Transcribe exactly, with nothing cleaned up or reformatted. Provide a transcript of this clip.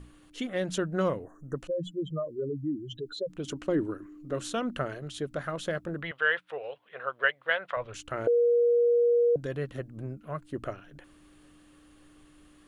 She answered no, the place was not really used except as a playroom, though sometimes, if the house happened to be very full, in her great-grandfather's time, that it had been occupied.